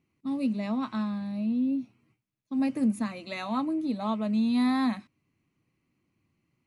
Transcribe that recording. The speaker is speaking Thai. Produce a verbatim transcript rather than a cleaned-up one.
เอาอีกแล้วอะไอซ์ทำไมตื่นสายอีกแล้วอะมึงกี่รอบแล้วเนี่ย